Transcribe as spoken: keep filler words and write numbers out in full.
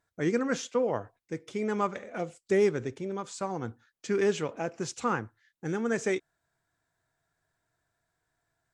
Are you going to restore the kingdom of, of David, the kingdom of Solomon to Israel at this time? And then when they say,